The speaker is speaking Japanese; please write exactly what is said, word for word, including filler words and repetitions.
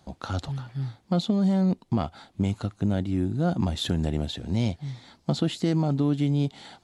のかとか、うんうんまあ、その辺、まあ、明確な理由がまあ必要になりますよね。うんまあ、そしてまあ同時に